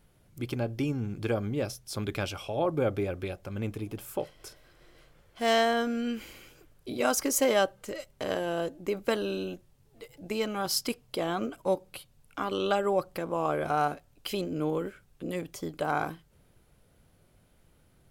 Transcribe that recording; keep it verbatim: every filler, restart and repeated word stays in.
Vilken är din drömgäst som du kanske har börjat bearbeta men inte riktigt fått? Um, jag skulle säga att uh, det är väl det är några stycken och alla råkar vara kvinnor, nutida